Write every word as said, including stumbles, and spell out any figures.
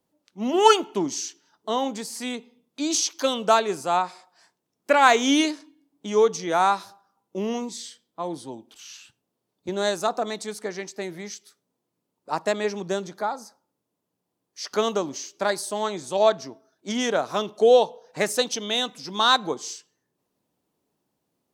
muitos hão de se escandalizar, trair e odiar uns aos outros. E não é exatamente isso que a gente tem visto, até mesmo dentro de casa? Escândalos, traições, ódio, ira, rancor, ressentimentos, mágoas.